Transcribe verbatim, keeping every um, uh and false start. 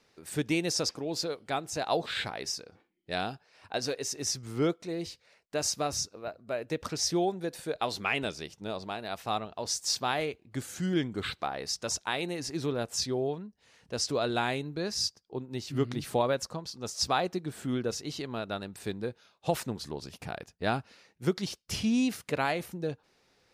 für den ist das große Ganze auch scheiße. Ja, also es ist wirklich das, was bei Depression wird für, aus meiner Sicht, ne, aus meiner Erfahrung, aus zwei Gefühlen gespeist. Das eine ist Isolation, dass du allein bist und nicht mhm. wirklich vorwärts kommst. Und das zweite Gefühl, das ich immer dann empfinde, Hoffnungslosigkeit. Ja, wirklich tiefgreifende